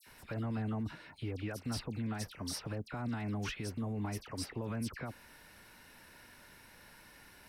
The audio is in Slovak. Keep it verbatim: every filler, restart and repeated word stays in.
fenoménom, je viacnásobným majstrom sveta, najnovšie znovu majstrom Slovenska.